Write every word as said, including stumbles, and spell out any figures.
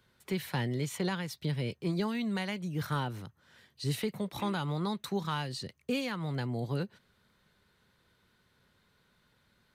Stéphane, laissez-la respirer. Ayant eu une maladie grave, j'ai fait comprendre à mon entourage et à mon amoureux